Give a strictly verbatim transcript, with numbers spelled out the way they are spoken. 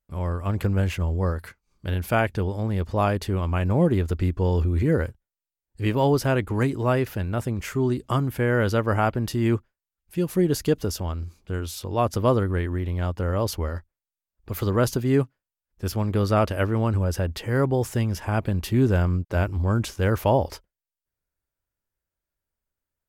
or unconventional work. And in fact, it will only apply to a minority of the people who hear it. If you've always had a great life and nothing truly unfair has ever happened to you, feel free to skip this one. There's lots of other great reading out there elsewhere. But for the rest of you, this one goes out to everyone who has had terrible things happen to them that weren't their fault.